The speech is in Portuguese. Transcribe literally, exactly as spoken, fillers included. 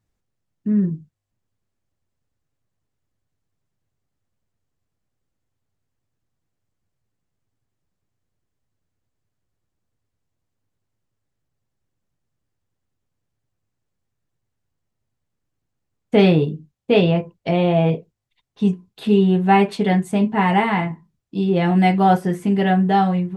Hum, sei, sei, é, é, que, que vai tirando sem parar e é um negócio assim grandão